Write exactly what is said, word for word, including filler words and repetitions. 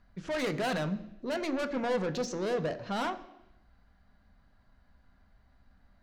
Before you gun him, let me work him over just a little bit, huh?